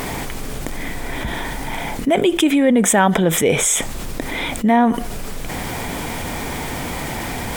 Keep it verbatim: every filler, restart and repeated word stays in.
Let me give you an example of this. Now,